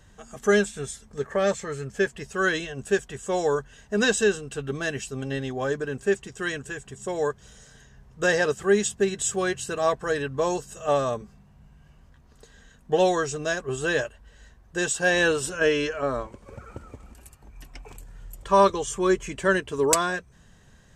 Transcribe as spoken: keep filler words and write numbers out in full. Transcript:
For instance, the Chryslers in fifty-three and fifty-four, and this isn't to diminish them in any way, but in fifty-three and fifty-four, they had a three-speed switch that operated both um, blowers, and that was it. This has a uh, toggle switch. You turn it to the right,